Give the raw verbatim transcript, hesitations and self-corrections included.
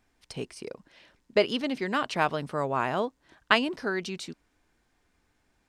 takes you. But even if you're not traveling for a while, I encourage you to